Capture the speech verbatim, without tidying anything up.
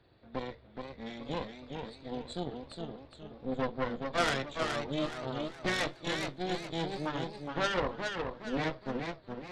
Alright, alright, this is my world.